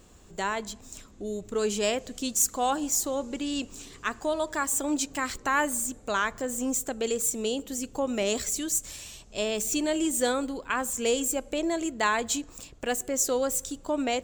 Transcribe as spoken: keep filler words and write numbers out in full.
o projeto que discorre sobre a colocação de cartazes e placas em estabelecimentos e comércios, é, sinalizando as leis e a penalidade para as pessoas que cometem